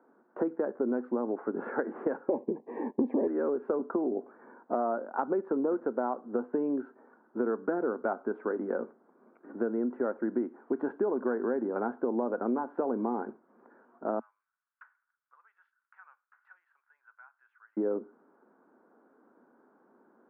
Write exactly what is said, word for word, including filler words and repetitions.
take that to the next level for this radio. This radio is so cool. Uh, I've made some notes about the things that are better about this radio than the M T R three B, which is still a great radio, and I still love it. I'm not selling mine. Uh, but let me just kind of tell you some things about this radio